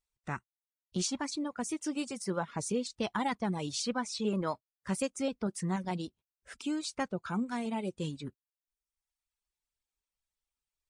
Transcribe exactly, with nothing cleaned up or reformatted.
た。石橋の仮設技術は派生して新たな石橋への仮設へとつながり、普及したと考えられている。